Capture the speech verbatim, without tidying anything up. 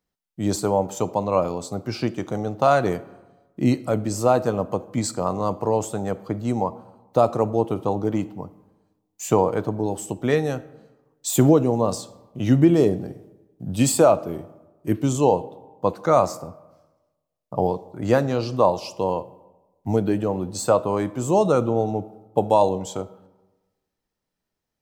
Если вам все понравилось, напишите комментарии и обязательно подписка, она просто необходима. Так работают алгоритмы. Все, это было вступление. Сегодня у нас юбилейный, десятый эпизод подкаста. Вот. Я не ожидал, что мы дойдем до десятого эпизода. Я думал, мы побалуемся